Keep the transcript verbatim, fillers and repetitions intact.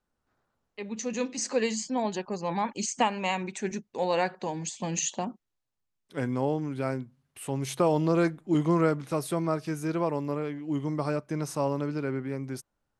E bu çocuğun psikolojisi ne olacak o zaman? İstenmeyen bir çocuk olarak doğmuş sonuçta. E ne olmuş yani, sonuçta onlara uygun rehabilitasyon merkezleri var. Onlara uygun bir hayat yine sağlanabilir. Ebeveyn